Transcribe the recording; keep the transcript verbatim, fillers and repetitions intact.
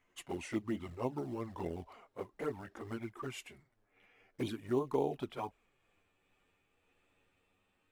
suppose should be the number one goal of every committed Christian. Is it your goal to tell